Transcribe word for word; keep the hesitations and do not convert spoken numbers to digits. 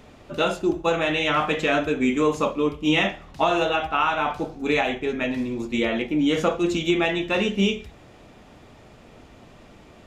दस के ऊपर मैंने यहाँ पे चैनल पे वीडियोस अपलोड किए हैं और लगातार आपको पूरे आईपीएल मैंने न्यूज दिया है, लेकिन ये सब तो चीजें मैंने करी थी